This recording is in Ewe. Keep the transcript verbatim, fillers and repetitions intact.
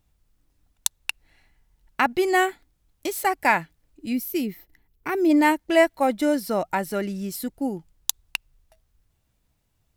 Abina, Isaka, Yusif, Amina kple Kodzo zɔ azɔli yi suku.